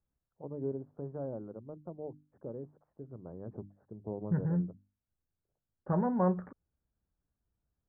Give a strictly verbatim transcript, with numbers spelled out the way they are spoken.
Ona göre bir stajı ayarlarım. Ben tam o küçük araya sıkıştırırım ben ya. Çok sıkıntı olmaz Hı hı. herhalde. Tamam, mantıklı.